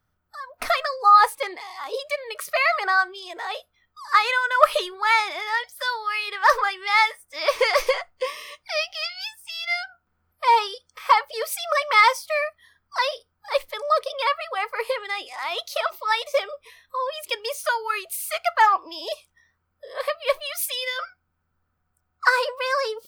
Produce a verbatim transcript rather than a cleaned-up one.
I'm kind of lost, and uh, he did an experiment on me, and I, I don't know where he went, and I'm so worried about my master. Can you see him? Hey, have you seen my master? I, I've been looking everywhere for him, and I, I can't find him. Oh, he's gonna be so worried sick about me. Have you, have you seen him? I really,